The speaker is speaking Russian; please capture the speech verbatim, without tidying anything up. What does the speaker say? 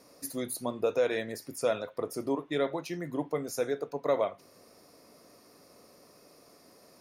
Действует с мандатариями специальных процедур и рабочими группами Совета по правам